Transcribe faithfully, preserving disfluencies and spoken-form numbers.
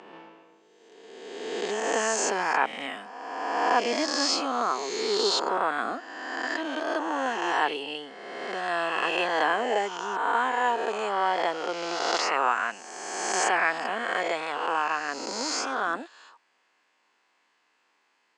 Kabinet Nasional Corona akan bertemu lagi hari ini dengan agenda bagi para penyewa dan pemilik persewaan. Disarankan adanya pelarangan pengusiran